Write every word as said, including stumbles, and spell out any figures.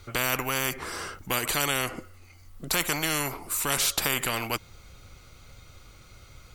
bad way, but kind of take a new, fresh take on what